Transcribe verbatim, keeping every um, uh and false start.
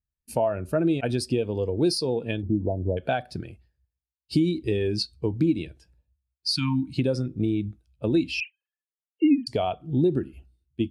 far in front of me. I just give a little whistle and he runs right back to me. He is obedient. So he doesn't need a leash. He's got liberty